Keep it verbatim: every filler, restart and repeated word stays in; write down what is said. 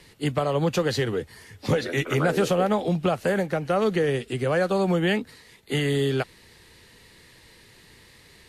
y para lo mucho que sirve. Pues Ignacio Solano, un placer, encantado, que, y que vaya todo muy bien. Y la...